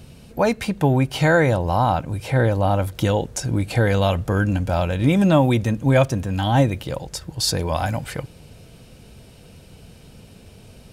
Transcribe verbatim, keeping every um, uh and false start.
White people, we carry a lot. We carry a lot of guilt. We carry a lot of burden about it. And even though we, den we often deny the guilt, we'll say, well, I don't feel